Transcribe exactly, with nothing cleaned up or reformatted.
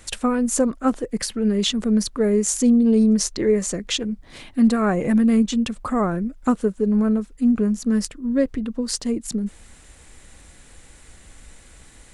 to find some other explanation for Miss Grey's seemingly mysterious action, and I am an agent of crime other than one of England's most reputable statesmen.